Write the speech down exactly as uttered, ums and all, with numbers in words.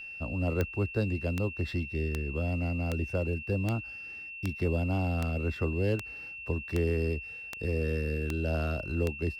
una respuesta indicando que sí, que van a analizar el tema y que van a resolver, porque eh, la, lo que